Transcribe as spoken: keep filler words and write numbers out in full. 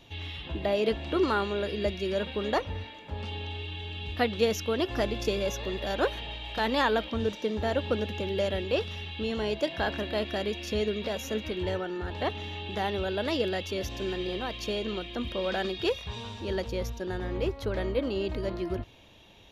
Direct మామూలు ఇలా జిగరకుండా cut చేసుకొని కర్రీ చేసేసుకుంటారు. కానీ అలా కొందరు తింటారు, కొందరు తినలేరండి. మేమైతే కాకరకాయ కర్రీ చేదు ఉంటే అస్సలు తినలేమన్నమాట. దానివల్లన ఇలా చేస్తున్నాను నేను. ఆ చేదు మొత్తం పోవడానికి ఇలా చేస్తున్నానండి. చూడండి నీట్గా జిగురు